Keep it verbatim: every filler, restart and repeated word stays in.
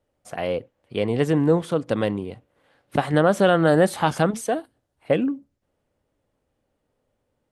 ساعات يعني لازم نوصل تمانية. فاحنا مثلا هنصحى خمسة. حلو.